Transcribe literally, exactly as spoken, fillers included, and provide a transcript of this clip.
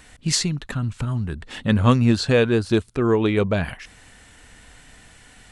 He seemed confounded, and hung his head as if thoroughly abashed.